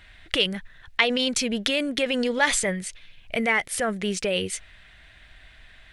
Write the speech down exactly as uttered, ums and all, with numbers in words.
I mean to begin giving you lessons in that some of these days.